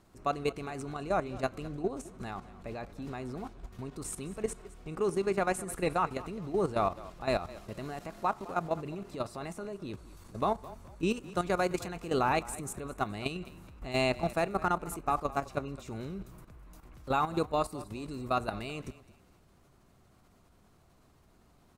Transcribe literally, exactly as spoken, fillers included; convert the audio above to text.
Vocês podem ver, tem mais uma ali, ó. A gente já tem duas, né, ó. Vou pegar aqui mais uma. Muito simples. Inclusive, já vai se inscrever, ó. Já tem duas, ó. Aí, ó. Já temos até quatro abobrinhas aqui, ó. Só nessa daqui, tá bom? E então já vai deixando aquele like, se inscreva também. É, confere meu canal principal, que é o Tática vinte e um. Lá onde eu posto os vídeos de vazamento.